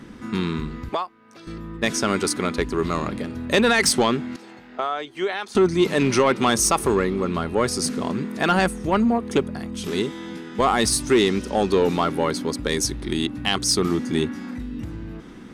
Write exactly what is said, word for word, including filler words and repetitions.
Hmm. Well, next time I'm just gonna take the Remora again. In the next one, uh, you absolutely enjoyed my suffering when my voice is gone. And I have one more clip actually, where I streamed, although my voice was basically absolutely